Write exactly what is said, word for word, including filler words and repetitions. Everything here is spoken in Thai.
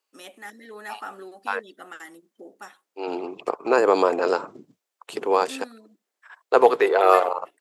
เม็ดนะ ไม่รู้นะ ความรู้พี่มีประมาณนี้ถูกเปล่า? อืม ป น่าจะประมาณนั้นแหละครับ คิดว่า อืใช่ ม แล้วปกติ เอ่อ